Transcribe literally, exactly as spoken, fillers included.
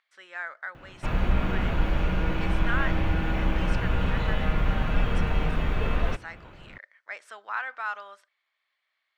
our, our ways of being, but it's not, at least for me, I haven't been able to recycle here, right? So water bottles,